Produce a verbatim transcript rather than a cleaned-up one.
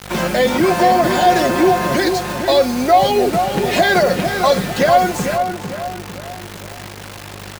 and you go ahead and you pitch a no-hitter against